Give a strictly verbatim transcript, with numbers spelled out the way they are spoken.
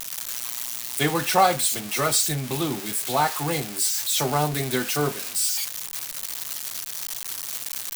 They were tribesmen dressed in blue with black rings surrounding their turbans.